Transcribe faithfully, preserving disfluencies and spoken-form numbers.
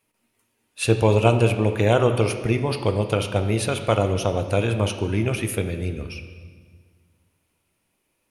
Se podrán desbloquear otros primos con otras camisas para los avatares masculinos y femeninos.